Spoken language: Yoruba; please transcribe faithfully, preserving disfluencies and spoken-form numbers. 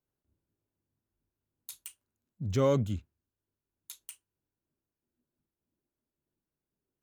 Jogi